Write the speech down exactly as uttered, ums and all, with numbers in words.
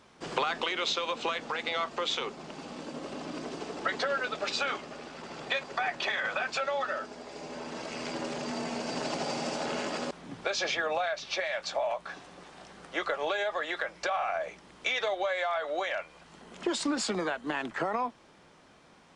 Black leader, Silver Flight breaking off pursuit. Return to the pursuit. Get back here. That's an order. This is your last chance, Hawk. You can live or you can die. Either way, I win. Just listen to that man, Colonel.